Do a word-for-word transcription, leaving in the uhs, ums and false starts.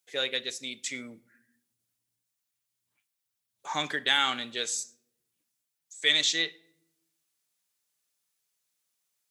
feel like I just need to hunker down and just finish it.